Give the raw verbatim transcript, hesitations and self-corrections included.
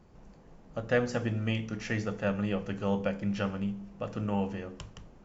Attempts have been made to trace the family of the girl back in Germany but to no avail.